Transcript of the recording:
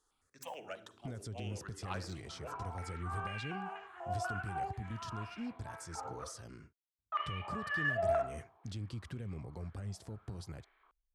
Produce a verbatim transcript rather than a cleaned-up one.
Na co dzień specjalizuje się w prowadzeniu wydarzeń, wystąpieniach publicznych i pracy z głosem. To krótkie nagranie, dzięki któremu mogą Państwo poznać